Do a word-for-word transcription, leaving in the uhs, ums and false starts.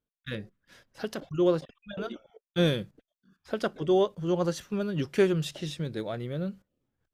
네. 살짝 부족하다 싶으면은 네. 살짝 부족 부족하다 싶으면은 육회 좀 시키시면 되고 아니면은